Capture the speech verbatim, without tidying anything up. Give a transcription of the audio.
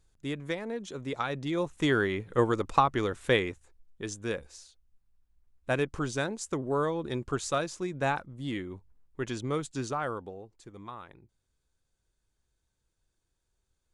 The advantage of the ideal theory over the popular faith is this, that it presents the world in precisely that view which is most desirable to the mind.